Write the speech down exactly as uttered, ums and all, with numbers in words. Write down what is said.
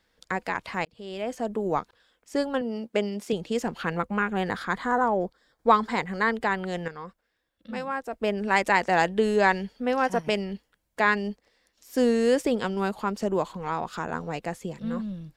อากาศถ่ายเทได้สะดวกซึ่งมันเป็นสิ่งที่สำคัญมากๆเลยนะคะถ้าเราวางแผนทางด้านการเงินนะเนาะไม่ว่าจะเป็นรายจ่ายแต่ละเดือนไม่ว่าจะเป็นการซื้อสิ่งอำนวยความสะดวกของเราอะค่ะหลังวัยเกษียณเนาะ